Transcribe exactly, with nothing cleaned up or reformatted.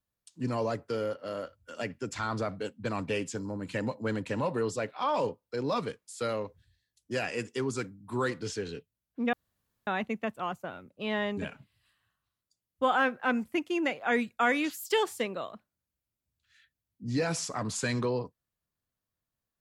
you know, like the uh, like the times I've been, been on dates and women came women came over, it was like, oh, they love it. So yeah, it, it was a great decision. No, no, I think that's awesome. And yeah. well, I'm I'm thinking that are are you still single? Yes, I'm single.